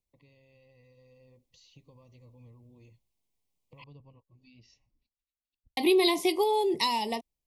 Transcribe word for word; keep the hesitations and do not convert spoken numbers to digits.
che è psicopatica come lui. Però poi dopo non l'ho vista. La prima e la seconda, ah, la